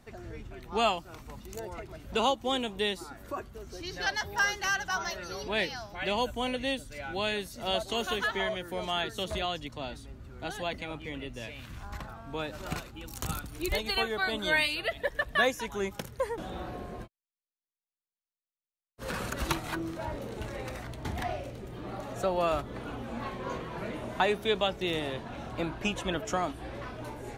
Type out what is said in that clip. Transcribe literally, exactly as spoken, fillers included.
Well, the whole point of this... She's gonna find out about my email. Wait, the whole point of this was a social experiment for my sociology class. That's why I came up here and did that. But, you just thank you for your opinion. Grade. Basically. So, uh, how you feel about the impeachment of Trump?